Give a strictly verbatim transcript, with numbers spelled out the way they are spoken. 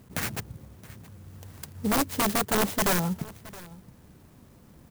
выйти из этого сериала